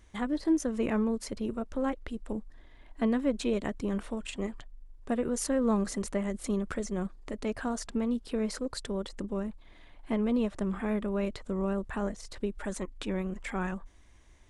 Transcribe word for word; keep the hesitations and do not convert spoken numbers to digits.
Inhabitants of the Emerald City were polite people, and never jeered at the unfortunate, but it was so long since they had seen a prisoner that they cast many curious looks towards the boy, and many of them hurried away to the royal palace to be present during the trial.